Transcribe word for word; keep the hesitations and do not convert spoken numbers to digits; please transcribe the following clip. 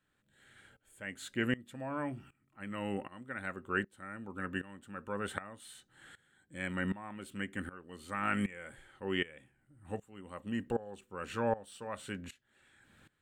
Thanksgiving tomorrow. I know I'm going to have a great time. We're going to be going to my brother's house, and my mom is making her lasagna. Oh, yeah. Hopefully we'll have meatballs, brajol, sausage.